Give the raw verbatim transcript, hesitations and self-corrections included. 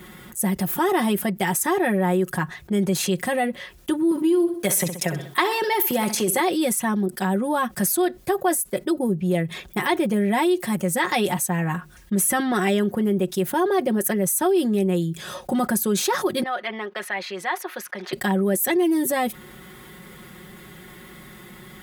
za ta fara haifar da asarar rayuka nan da shekarar dubu biyu da sittin. I M F ya ce za a iya samun karuwa kaso takwas da ɗigo biyar na adadin rayuka da za a yi asara, musamman a yankunan da ke fama da matsalar sauyin yanayi, kuma kaso sha hudu na waɗannan ƙasashe za su fuskanci karuwar tsananin zafi.